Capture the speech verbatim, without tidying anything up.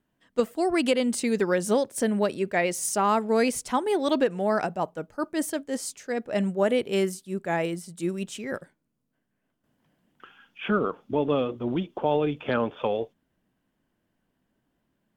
Before we get into the results and what you guys saw, Royce, tell me a little bit more about the purpose of this trip and what it is you guys do each year. Sure. Well, the, the Wheat Quality Council